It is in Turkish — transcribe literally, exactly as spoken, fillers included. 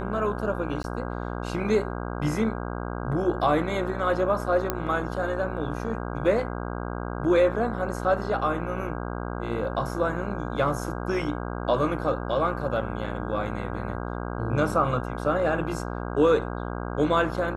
Bunlar o tarafa geçti. Şimdi bizim bu ayna evreni acaba sadece bu malikaneden mi oluşuyor ve bu evren hani sadece aynanın e, asıl aynanın yansıttığı alanı alan kadar mı yani bu ayna evreni? Nasıl anlatayım sana? Yani biz o o malikaneden